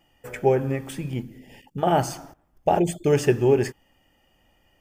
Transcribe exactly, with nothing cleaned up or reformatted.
futebol ele não ia conseguir. Mas, para os torcedores